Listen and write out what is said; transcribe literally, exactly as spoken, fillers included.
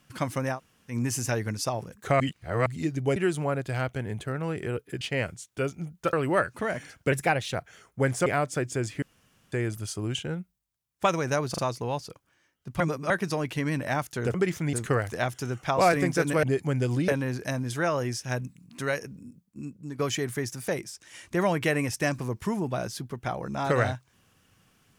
come from the out. This is how you're going to solve it. What leaders want it to happen internally, it, it chance doesn't, doesn't really work. Correct. But it's got a shot. When somebody outside says, here say is the solution. By the way, that was Oslo also. The Americans only came in after somebody from these the, correct after the Palestinians well, I think that's and, why when the lead and, and Israelis had direct, negotiated face to face. They were only getting a stamp of approval by a superpower, not correct. A,